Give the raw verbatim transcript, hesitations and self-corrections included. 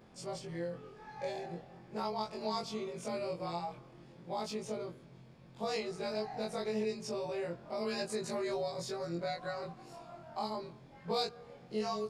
Sylvester here, and now and watching instead of uh, watching instead of playing. That, that's not gonna hit until later. By the way, that's Antonio Wallace in the background. Um, but you know.